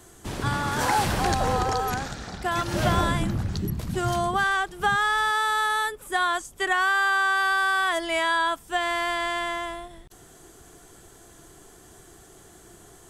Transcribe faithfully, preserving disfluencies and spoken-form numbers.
are combined to advance Australia fair.